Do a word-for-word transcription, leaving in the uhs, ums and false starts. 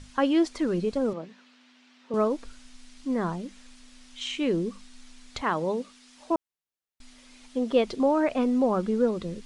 I used to read it over. Rope, knife, shoe, towel, horse, and get more and more bewildered.